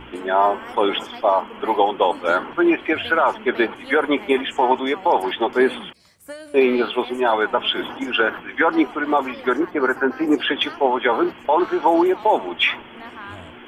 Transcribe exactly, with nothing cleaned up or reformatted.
dnia, to już trwa drugą dobę. To nie jest pierwszy raz, kiedy zbiornik Nielisz powoduje powódź. No to jest niezrozumiałe dla wszystkich, że zbiornik, który ma być zbiornikiem retencyjnym przeciwpowodziowym, on wywołuje powódź.